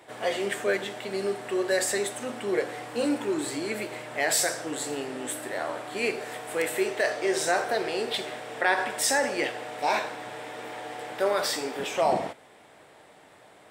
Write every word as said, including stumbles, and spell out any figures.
a gente foi adquirindo toda essa estrutura. Inclusive, essa cozinha industrial aqui foi feita exatamente para pizzaria, tá? Então assim, pessoal,